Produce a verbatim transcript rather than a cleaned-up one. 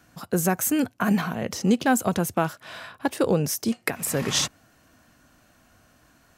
Sachsen-Anhalt. Niklas Ottersbach hat für uns die ganze Geschichte.